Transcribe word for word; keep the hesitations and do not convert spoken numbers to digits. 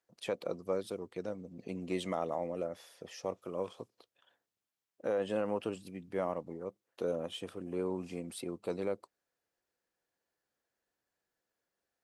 تشات ادفايزر وكده، بنجيج مع العملاء في الشرق الاوسط. جنرال موتورز دي بتبيع عربيات، آه، شيفروليه وجي ام سي وكاديلاك.